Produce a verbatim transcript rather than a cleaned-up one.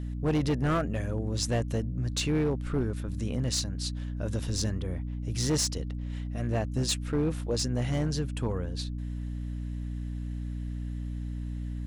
What he did not know was that the material proof of the innocence of the fazender existed, and that this proof was in the hands of Torres.